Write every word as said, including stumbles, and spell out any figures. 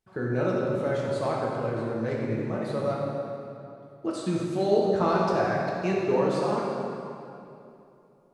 None of the professional soccer players are making any money, so I thought, let's do full contact indoor soccer.